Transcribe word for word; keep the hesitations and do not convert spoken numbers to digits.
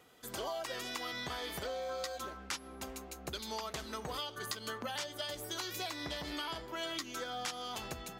Told them when my fall, the more them no want to see me rise, I still send them my prayer.